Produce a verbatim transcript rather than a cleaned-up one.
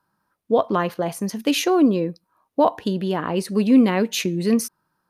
What life lessons have they shown you? What P B Is will you now choose instead?